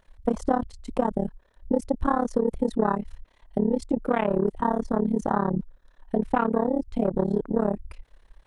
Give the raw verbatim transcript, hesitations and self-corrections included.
They started together, Mister Palliser with his wife, and Mister Grey with Alice on his arm, and found all the tables at work.